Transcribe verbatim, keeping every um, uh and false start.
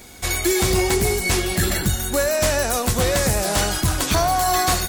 Well, well, oh,